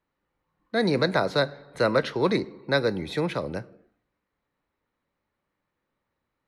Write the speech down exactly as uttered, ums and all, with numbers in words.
那你们打算怎么处理那个女凶手呢？